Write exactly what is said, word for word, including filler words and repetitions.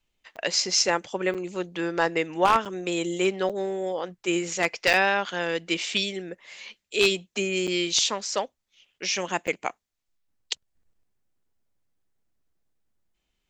C'est c'est un problème au niveau de ma mémoire, mais les noms des acteurs, euh, des films et des chansons, je me rappelle pas.